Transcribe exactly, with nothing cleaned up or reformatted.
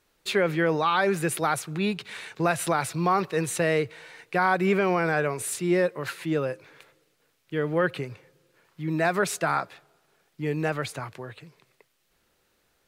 of your lives this last week, less last month, and say, God, even when I don't see it or feel it, you're working. You never stop. You never stop working.